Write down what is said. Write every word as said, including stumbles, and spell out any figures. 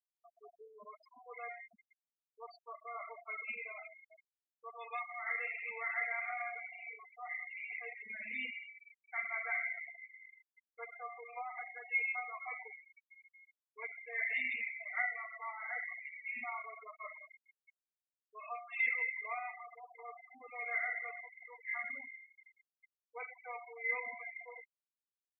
عبده ورسوله واصطفاه خليلا صلى الله عليه وعلى آله وصحبه أجمعين. أما بعد، فاتقوا الله الذي خلقكم واستعينوا على طاعته بما رزقكم وأطيعوا الله والرسول لعلكم ترحمون. واتقوا يوما